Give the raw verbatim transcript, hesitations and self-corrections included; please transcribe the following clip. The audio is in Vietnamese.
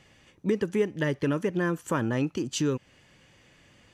Biên tập viên Đài Tiếng nói Việt Nam phản ánh thị trường.